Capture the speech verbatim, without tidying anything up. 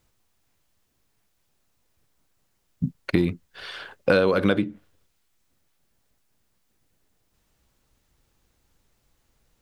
اوكي. آه واجنبي؟